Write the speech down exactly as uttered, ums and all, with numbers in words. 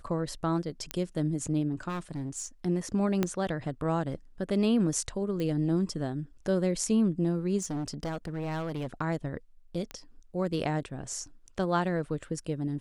correspondent to give them his name in confidence, and this morning's letter had brought it, but the name was totally unknown to them, though there seemed no reason to doubt the reality of either it or the address, the latter of which was given in